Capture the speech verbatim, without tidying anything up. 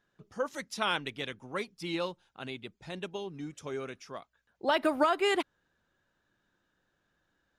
The perfect time to get a great deal on a dependable new Toyota truck. Like a rugged